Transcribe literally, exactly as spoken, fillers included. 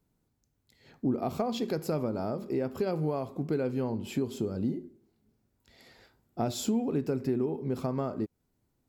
Ou l'achar shekatsav alav, et après avoir coupé la viande sur ce hali, asur les taltelo mechama les